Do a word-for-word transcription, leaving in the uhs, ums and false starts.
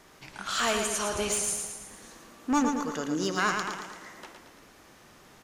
はい、そうです。モンゴルには